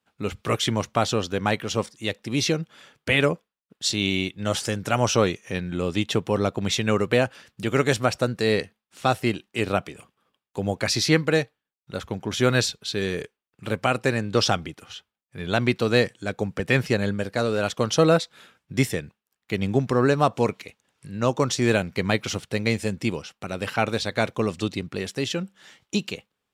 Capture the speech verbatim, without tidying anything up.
los próximos pasos de Microsoft y Activision, pero si nos centramos hoy en lo dicho por la Comisión Europea, yo creo que es bastante fácil y rápido. Como casi siempre, las conclusiones se reparten en dos ámbitos. En el ámbito de la competencia en el mercado de las consolas, dicen que ningún problema porque no consideran que Microsoft tenga incentivos para dejar de sacar Call of Duty en PlayStation y que,